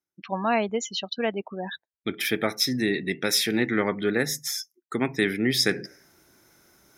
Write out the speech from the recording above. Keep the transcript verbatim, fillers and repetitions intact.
Pour moi, aider, c'est surtout la découverte. Donc tu fais partie des, des passionnés de l'Europe de l'Est. Comment t'es venue cette